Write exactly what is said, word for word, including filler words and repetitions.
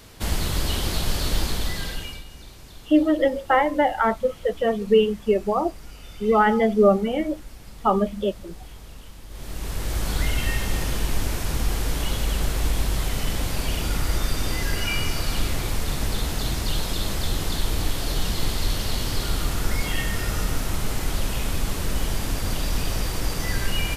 He was inspired by artists such as Wayne Thiebaud, Johannes Vermeer, Thomas Eakins.